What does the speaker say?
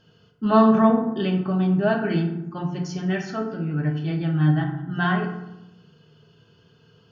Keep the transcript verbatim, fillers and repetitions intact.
Monroe le encomendó a Greene confeccionar su autobiografía llamada "My